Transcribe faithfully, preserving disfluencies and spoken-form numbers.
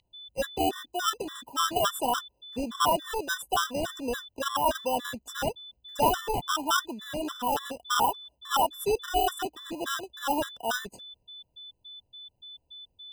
विद्यार्थी दस्तावेज में प्रभाव वर्णित है जैसे अहाँक भेल है कि आप आपसी विवरण कहत अछि।